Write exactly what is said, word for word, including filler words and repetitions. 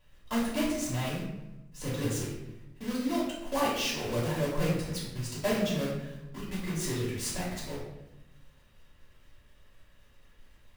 "I forget his name," said Lizzie, who was not quite sure whether her acquaintance with Mister Benjamin would be considered respectable.